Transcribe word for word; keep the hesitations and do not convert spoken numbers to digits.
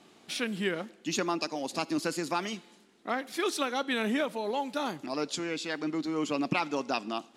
Here. Dzisiaj mam taką ostatnią sesję z wami. Right? Feels like I've been here for a long time. Ale czuję się, jakbym był tu już naprawdę od dawna.